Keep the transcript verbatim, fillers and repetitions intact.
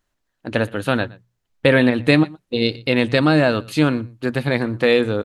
ante las personas. Pero en el tema, eh, en el tema de adopción, yo te pregunté eso.